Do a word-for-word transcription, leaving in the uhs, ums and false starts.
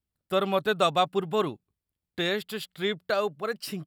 ଡାକ୍ତର ମତେ ଦବା ପୂର୍ବରୁ ଟେଷ୍ଟ ଷ୍ଟ୍ରିପ୍‌ଟା ଉପରେ ଛିଙ୍କ